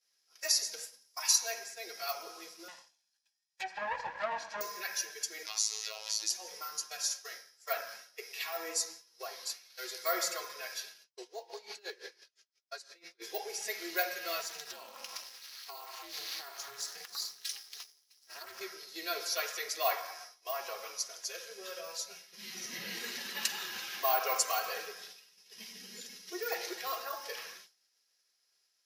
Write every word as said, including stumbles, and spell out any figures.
This is the fascinating thing about what we've learned. If there is a very strong connection between us and dogs, this whole man's best friend, it carries weight. There is a very strong connection. But what we do as people is what we think we recognise in the dog are human characteristics. How many people, you know, say things like, my dog understands every word I say. My dog's my baby. We do it, we can't help it.